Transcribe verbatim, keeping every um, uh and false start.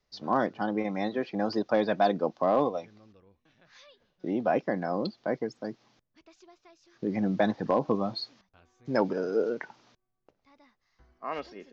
Smart, trying to be a manager. She knows these players are about to go pro. Like, see, Biker knows. Biker's like, they're gonna benefit both of us. No good. Honestly,